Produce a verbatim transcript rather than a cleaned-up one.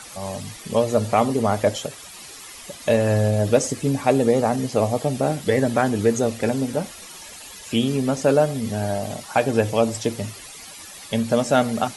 اه، معظم تعاملي مع كاتشب. آه بس في محل بعيد عني صراحة بقى، بعيدا بقى عن البيتزا والكلام من ده، في مثلا آه حاجة زي فرايد تشيكن. انت مثلا